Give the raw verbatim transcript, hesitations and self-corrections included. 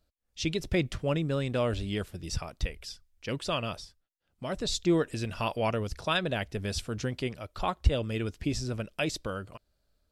She gets paid twenty million dollars a year for these hot takes. Joke's on us. Martha Stewart is in hot water with climate activists for drinking a cocktail made with pieces of an iceberg